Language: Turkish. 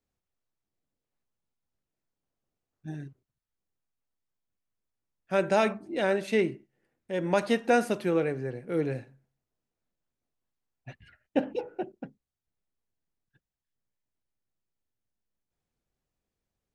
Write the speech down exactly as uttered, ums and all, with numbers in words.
He. Ha daha yani şey e, maketten satıyorlar evleri öyle.